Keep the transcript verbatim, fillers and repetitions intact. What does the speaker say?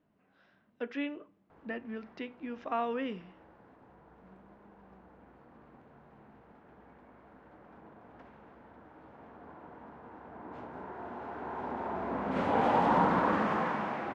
A dream that will take you far away.